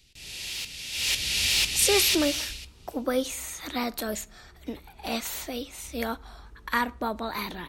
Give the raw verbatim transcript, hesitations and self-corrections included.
Sut mae gweithredoedd yn effeithio ar bobl eraill?